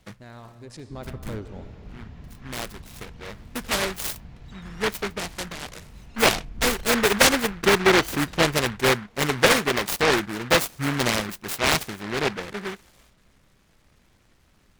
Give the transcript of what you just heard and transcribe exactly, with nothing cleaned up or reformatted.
Now, this is my proposal. Magic circle. Because this is Doctor Battle. Yeah, and, and that is a good little sequence and a good, and a very good like story, dude. It does humanize the classes a little bit. Mm-hmm.